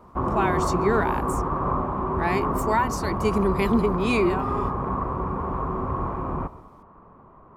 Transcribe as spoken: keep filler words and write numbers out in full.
flowers to your eyes, right? Before I start digging around in you. Yeah.